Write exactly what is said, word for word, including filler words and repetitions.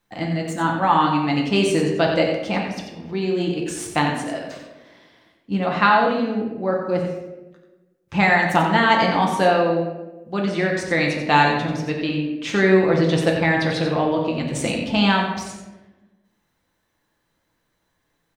and it's not wrong in many cases, but that campus is really expensive. You know, how do you work with parents on that? And also, what is your experience with that in terms of it being true, or is it just that parents are sort of all looking at the same camps?